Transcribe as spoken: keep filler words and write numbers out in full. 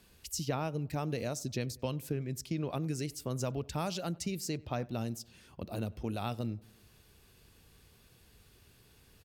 In den Jahren kam der erste James-Bond-Film ins Kino angesichts von Sabotage an Tiefsee-Pipelines und einer polaren